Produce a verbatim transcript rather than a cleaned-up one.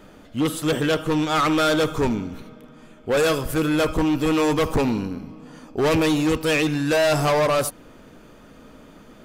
يصلح لكم أعمالكم ويغفر لكم ذنوبكم، ومن يطع الله ورسوله